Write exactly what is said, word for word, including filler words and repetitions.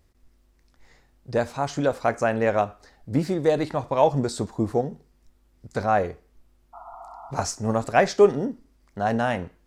Der Fahrschüler fragt seinen Lehrer: Wie viel werde ich noch brauchen bis zur Prüfung? Drei. Was, nur noch drei Stunden? Nein, nein,